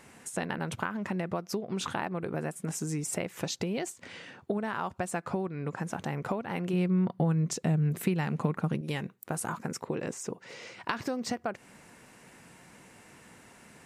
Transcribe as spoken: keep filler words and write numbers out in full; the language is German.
In anderen Sprachen kann der Bot so umschreiben oder übersetzen, dass du sie safe verstehst, oder auch besser coden. Du kannst auch deinen Code eingeben und ähm, Fehler im Code korrigieren, was auch ganz cool ist. So, Achtung, Chatbot